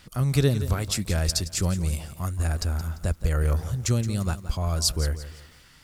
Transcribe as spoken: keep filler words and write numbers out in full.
I'm going to invite you guys to join me on that uh, that burial. Join me on that pause where